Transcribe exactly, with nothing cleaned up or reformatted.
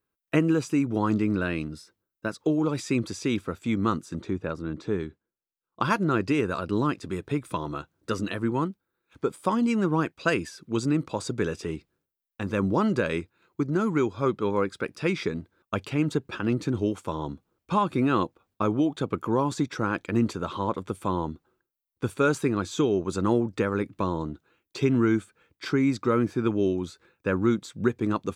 Endlessly winding lanes. That's all I seemed to see for a few months in two thousand two. I had an idea that I'd like to be a pig farmer, doesn't everyone? But finding the right place was an impossibility. And then one day, with no real hope or expectation, I came to Pannington Hall Farm. Parking up, I walked up a grassy track and into the heart of the farm. The first thing I saw was an old derelict barn, tin roof, trees growing through the walls, their roots ripping up the